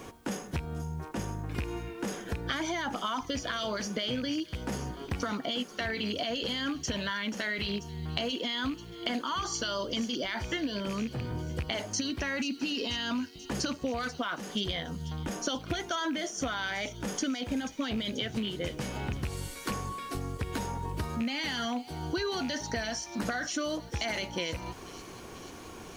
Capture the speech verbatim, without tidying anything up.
I have office hours daily from eight thirty a.m. to nine thirty a.m. and also in the afternoon at two thirty p.m. to four o'clock p.m. So click on this slide to make an appointment if needed. Now, we will discuss virtual etiquette.